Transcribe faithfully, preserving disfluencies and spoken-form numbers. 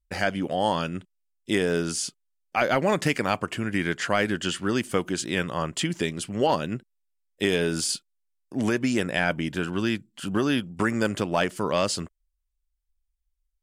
to have you on is I, I want to take an opportunity to try to just really focus in on two things. One is Libby and Abby, to really, to really bring them to life for us and